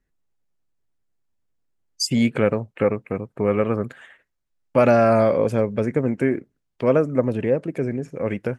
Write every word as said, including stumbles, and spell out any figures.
Sí, claro, claro, claro, toda la razón. Para, o sea, básicamente, todas las, la mayoría de aplicaciones ahorita